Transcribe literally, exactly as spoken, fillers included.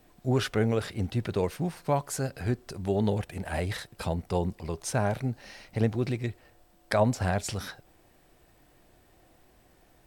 Ursprünglich in Dübendorf aufgewachsen, heute Wohnort in Eich, Kanton Luzern. Helene Budliger, ganz herzlich